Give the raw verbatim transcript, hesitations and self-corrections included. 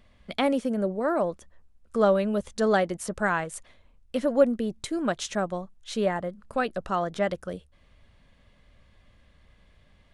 anything in the world, glowing with delighted surprise. If it wouldn't be too much trouble, she added, quite apologetically.